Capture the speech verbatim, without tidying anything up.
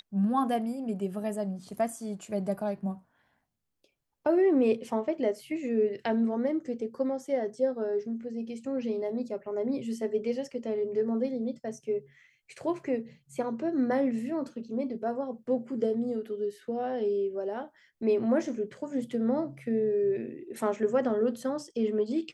moins d'amis, mais des vrais amis. Je sais pas si tu vas être d'accord avec moi. Ah oui, mais enfin, en fait, là-dessus, je... avant même que tu aies commencé à dire euh, je me pose des questions, j'ai une amie qui a plein d'amis, je savais déjà ce que tu allais me demander limite parce que je trouve que c'est un peu mal vu, entre guillemets, de ne pas avoir beaucoup d'amis autour de soi et voilà. Mais moi, je le trouve justement que. Enfin, je le vois dans l'autre sens et je me dis